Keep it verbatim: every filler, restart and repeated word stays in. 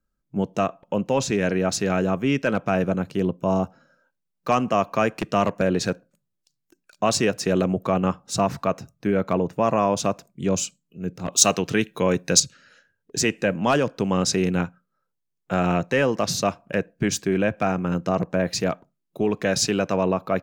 mutta on tosi eri asia ajaa viitenä päivänä kilpaa, kantaa kaikki tarpeelliset asiat siellä mukana, safkat, työkalut, varaosat, jos nyt satut rikkoo itsesi, sitten majoittumaan siinä ää, teltassa, että pystyy lepäämään tarpeeksi ja kulkea sillä tavalla kaikki